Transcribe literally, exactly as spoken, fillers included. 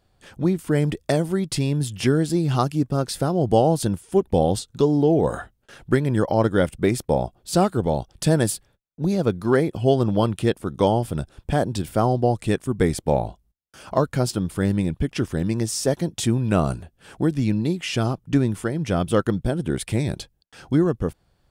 We've framed every team's jersey, hockey pucks, foul balls, and footballs galore. Bring in your autographed baseball, soccer ball, tennis. We have a great hole-in-one kit for golf and a patented foul ball kit for baseball. Our custom framing and picture framing is second to none. We're the unique shop doing frame jobs our competitors can't. We're a prof-